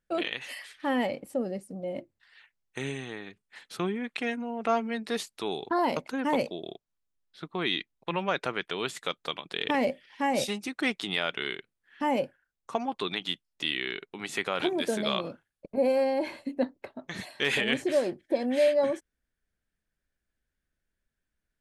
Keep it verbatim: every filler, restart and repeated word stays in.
えはい、そうですね。ー、えーそういう系のラーメンですと、はい、例えばはい、こう、すごい、この前食べて美味しかったので、はい、はい、新宿駅にあるはい。鴨とネギっていうお店があるんでハムとすが、ネギ。えー、なんか、面え白い。店名が面白い。